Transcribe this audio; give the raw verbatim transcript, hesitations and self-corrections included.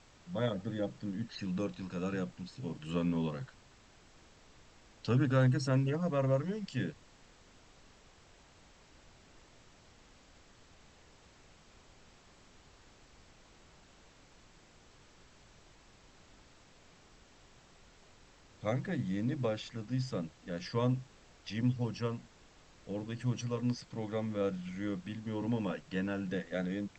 Bayağıdır yaptım. Üç yıl dört yıl kadar yaptım spor düzenli olarak. Tabii kanka, sen niye haber vermiyorsun ki? Kanka, yeni başladıysan ya şu an gym hocan, oradaki hocalar nasıl program veriyor bilmiyorum ama genelde yani benim